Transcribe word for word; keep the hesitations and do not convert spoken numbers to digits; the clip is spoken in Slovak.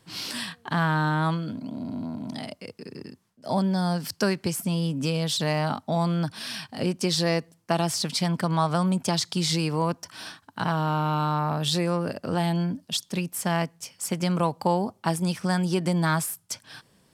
A on v tej piesni ide, že on, viete, že Taras Ševčenko mal veľmi ťažký život a žil len štyridsaťsedem rokov a z nich len jedenásť